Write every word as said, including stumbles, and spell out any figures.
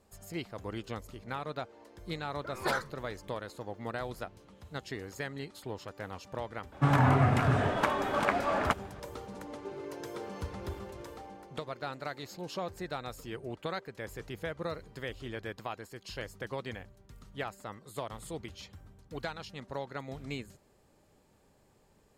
svih aboriđanskih naroda i naroda sa ostrva iz Toresovog Moreuza, na čijoj zemlji slušate naš program. Dobar dan, dragi slušaoci, danas je utorak, deseti februar dve hiljade dvadeset šeste. godine. Ja sam Zoran Subić. U današnjem programu niz